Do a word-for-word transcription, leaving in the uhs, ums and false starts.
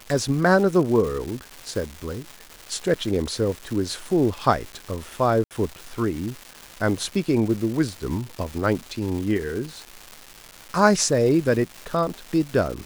"As man of the world," said Blake, stretching himself to his full height of five foot three, and speaking with the wisdom of nineteen years, "I say that it can't be done.